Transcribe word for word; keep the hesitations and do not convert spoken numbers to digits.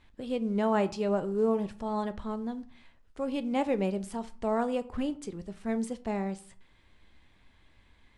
but he had no idea what ruin had fallen upon them, for he had never made himself thoroughly acquainted with the firm's affairs.